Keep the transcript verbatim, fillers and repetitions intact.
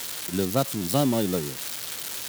le vingt-cinq mai.